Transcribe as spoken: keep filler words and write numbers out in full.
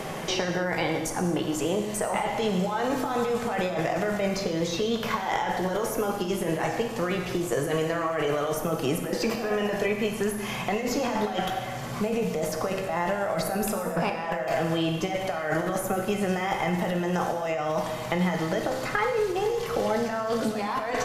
sugar, and it's amazing. So at the one fondue party I've ever been to, she cut up little Smokies in I think three pieces. I mean, they're already little Smokies, but she cut them into three pieces, and then she had like maybe Bisquick batter or some sort of okay. batter, and we dipped our little Smokies in that and put them in the oil and had little tiny mini corn dogs. Yeah.